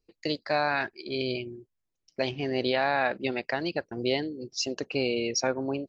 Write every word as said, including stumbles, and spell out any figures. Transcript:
eléctrica, eh, la ingeniería biomecánica también. Siento que es algo muy